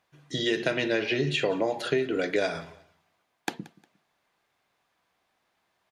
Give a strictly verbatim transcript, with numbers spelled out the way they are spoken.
y est aménagé sur l'entrée de la gare.